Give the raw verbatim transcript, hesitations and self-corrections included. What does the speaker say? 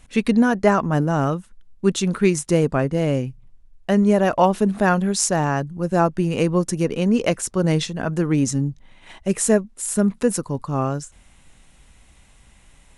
She could not doubt my love, which increased day by day, and yet I often found her sad without being able to get any explanation of the reason, except some physical cause.